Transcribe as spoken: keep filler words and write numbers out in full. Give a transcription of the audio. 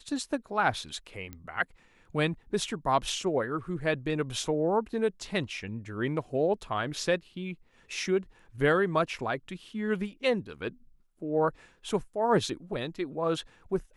as the glasses came back, when Mister Bob Sawyer, who had been absorbed in attention during the whole time, said he should very much like to hear the end of it, for, so far as it went, it was with